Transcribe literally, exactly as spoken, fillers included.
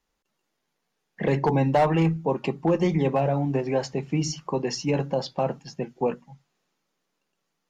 Recomendable porque puede llevar a un desgaste físico de ciertas partes del cuerpo.